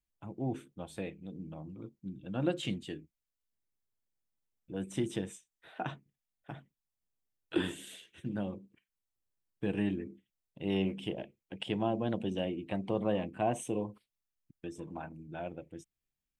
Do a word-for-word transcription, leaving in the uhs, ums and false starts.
Ah, uf, no sé, no, no, no, no los chinches, los chiches. No, terrible. Eh, ¿qué, qué más? Bueno, pues ahí cantó Ryan Castro, pues hermano, la verdad, pues.